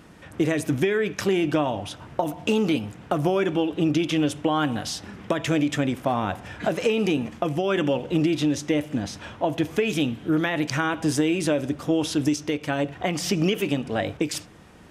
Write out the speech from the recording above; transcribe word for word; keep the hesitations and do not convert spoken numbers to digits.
It has the very clear goals of ending avoidable Indigenous blindness by twenty twenty-five, of ending avoidable Indigenous deafness, of defeating rheumatic heart disease over the course of this decade, and significantly